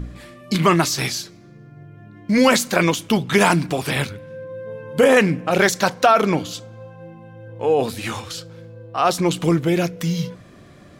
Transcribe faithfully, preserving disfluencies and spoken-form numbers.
Y Manasés, muéstranos tu gran poder. Ven a rescatarnos. Oh Dios, haznos volver a ti.